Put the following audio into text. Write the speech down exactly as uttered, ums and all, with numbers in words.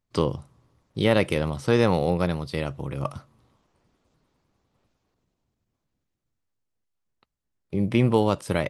と嫌だけど、まあそれでも大金持ち選ぶ俺は。貧乏は辛い。